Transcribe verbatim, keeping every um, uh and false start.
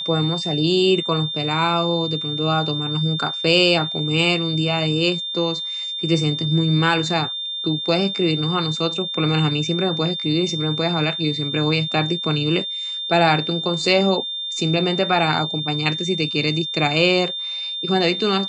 podemos salir con los pelados, de pronto a tomarnos un café, a comer un día de estos, si te sientes muy mal, o sea, tú puedes escribirnos a nosotros, por lo menos a mí siempre me puedes escribir y siempre me puedes hablar, que yo siempre voy a estar disponible para darte un consejo, simplemente para acompañarte si te quieres distraer. Y Juan David, tú no has